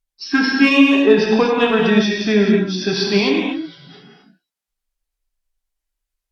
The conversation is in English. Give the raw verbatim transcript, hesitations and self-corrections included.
Cysteine is quickly reduced to cysteine.